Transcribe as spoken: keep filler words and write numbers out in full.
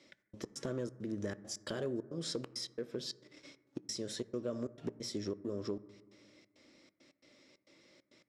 Vou testar minhas habilidades. Cara, eu amo Subway Surfers. E assim, eu sei jogar muito bem esse jogo. É um jogo